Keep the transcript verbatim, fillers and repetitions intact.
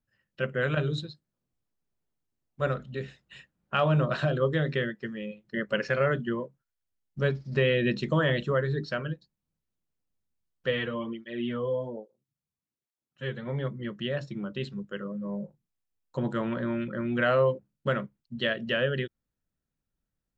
¿Reflejan las luces? Bueno, yo- ah, bueno, algo que, que, que me, que me parece raro, yo de, de, de chico me han hecho varios exámenes, pero a mí me dio, o sea, yo tengo mio- miopía, astigmatismo, pero no, como que un- en un, en un grado, bueno, ya, ya debería.